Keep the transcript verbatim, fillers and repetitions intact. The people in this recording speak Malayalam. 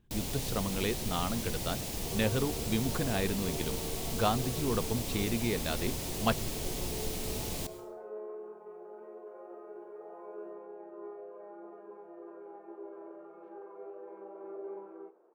യുദ്ധശ്രമങ്ങളെ നാണം കെടുത്താൻ നെഹ്റു വിമുഖനായിരുന്നുവെങ്കിലും ഗാന്ധിജിയോടൊപ്പം ചേരുകയല്ലാതെ മറ്റ്